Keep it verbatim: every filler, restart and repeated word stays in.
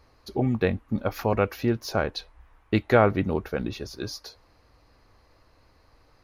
Das Umdenken erfordert viel Zeit, egal wie notwendig es ist.